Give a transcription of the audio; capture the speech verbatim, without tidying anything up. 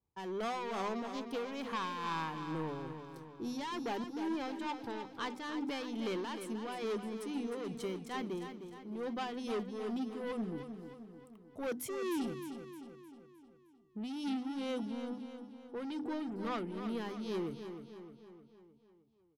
àlọ́ àwọn ọmọ kékeré àlọ́. Ìyá àgbà ní ọjọ́ kan ajá ń gbẹ́ ilẹ̀ láti wá eegun tí yóò jẹ jáde ni ó bá rí eegun onígóòlù. Kò tíì rí irú eegun onígóòlù náà rí ní ayé rẹ̀.